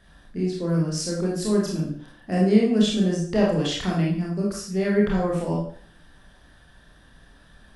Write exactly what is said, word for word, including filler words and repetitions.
These royalists are good swordsmen, and the Englishman is devilish cunning and looks very powerful.